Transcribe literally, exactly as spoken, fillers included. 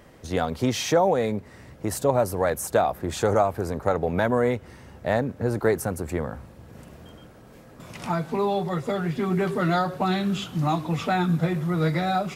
Young. He's showing he still has the right stuff. He showed off his incredible memory and his great sense of humor. I flew over thirty-two different airplanes, and Uncle Sam paid for the gas.